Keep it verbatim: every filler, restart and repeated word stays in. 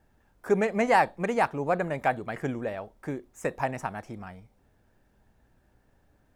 คือไม่ไม่อยากไม่ได้อยากรู้ว่าดำเนินการอยู่ไหมคือรู้แล้วคือเสร็จภายในสามนาทีไหม